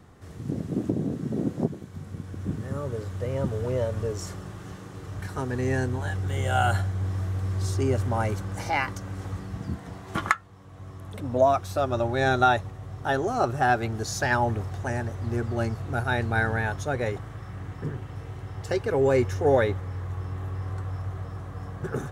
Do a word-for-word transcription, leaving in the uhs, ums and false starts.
Now this damn wind is coming in. Let me uh, see if my hat can block some of the wind. I, I love having the sound of Planet nibbling behind my ranch. Okay, take it away, Troy.